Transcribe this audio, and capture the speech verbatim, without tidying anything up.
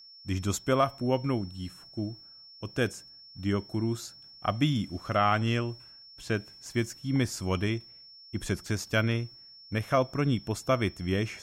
Když dospěla v půvabnou dívku, otec Diokurus, aby ji uchránil před světskými svody i před křesťany, nechal pro ní postavit věž